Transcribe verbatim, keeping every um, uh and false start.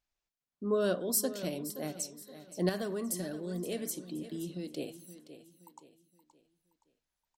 Moore also claimed that another winter will inevitably be her death.